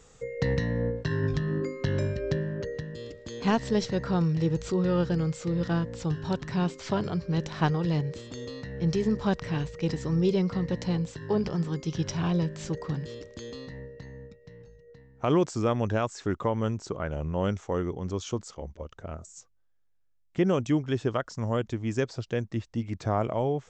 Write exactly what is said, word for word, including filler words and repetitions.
Herzlich willkommen, liebe Zuhörerinnen und Zuhörer, zum Podcast von und mit Hanno Lenz. In diesem Podcast geht es um Medienkompetenz und unsere digitale Zukunft. Hallo zusammen und herzlich willkommen zu einer neuen Folge unseres Schutzraum-Podcasts. Kinder und Jugendliche wachsen heute wie selbstverständlich digital auf